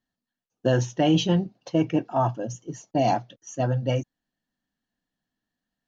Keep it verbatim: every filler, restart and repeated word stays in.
The station ticket office is staffed seven days.